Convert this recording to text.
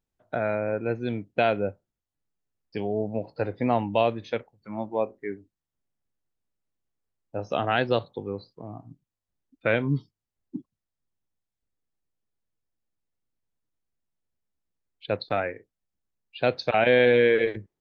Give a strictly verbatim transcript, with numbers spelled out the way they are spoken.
آه لازم بتاع ده، تبقوا مختلفين عن بعض، تشاركوا اهتمامات بعض كده. بس انا عايز اخطب يا اسطى، فاهم؟ مش هدفع ايه؟ مش هدفع ايه؟